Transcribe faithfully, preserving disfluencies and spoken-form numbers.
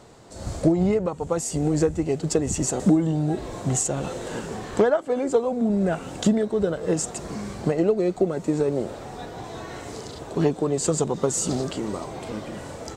Koyeba papa Simon Zate qui est tout ça les six bolingo misala. Président Félix azo bunda qui me côté na est. Mais il a comme tes amis. Reconnaissance à papa Simon Kimba.